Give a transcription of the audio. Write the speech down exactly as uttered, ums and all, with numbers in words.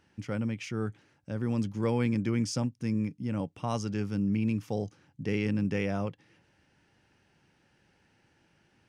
and trying to make sure everyone's growing and doing something, you know, positive and meaningful day in and day out.